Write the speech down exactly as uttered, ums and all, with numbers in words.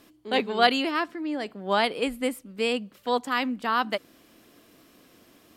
Like, mm-hmm. what do you have for me? Like, what is this big full-time job that